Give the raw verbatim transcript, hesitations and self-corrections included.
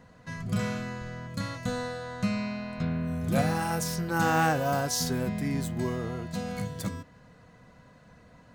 Last night I said these words